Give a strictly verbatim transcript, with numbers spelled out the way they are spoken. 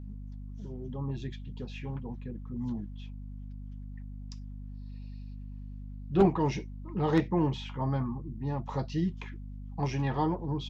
euh, dans mes explications dans quelques minutes. Donc, en, la réponse, quand même bien pratique, en général, on,